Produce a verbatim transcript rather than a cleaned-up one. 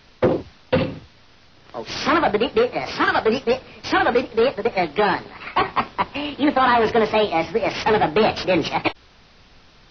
Oh, son of a bitch, uh, son of a bitch, son of a bitch, uh, gun. You thought I was going to say, uh, son of a bitch, didn't you?